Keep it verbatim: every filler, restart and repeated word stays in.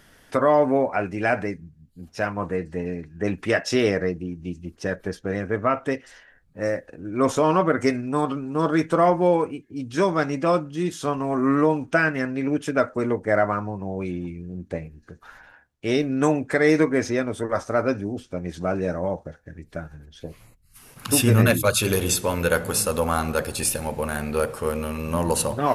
trovo, al di là de- diciamo, de- de- del piacere di, di- di certe esperienze fatte, eh, lo sono perché non, non ritrovo i, i giovani d'oggi sono lontani anni luce da quello che eravamo noi un tempo. E non credo che siano sulla strada giusta, mi sbaglierò, per carità, non so. Tu Sì, che non ne è dici? facile rispondere a questa domanda che ci stiamo ponendo, ecco, non, non lo so. No,